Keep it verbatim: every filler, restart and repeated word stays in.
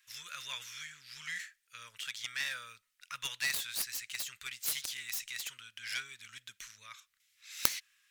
avoir vu, voulu, euh, entre guillemets, euh, aborder ce, ces, ces questions politiques et ces questions de, de jeu et de lutte de pouvoir.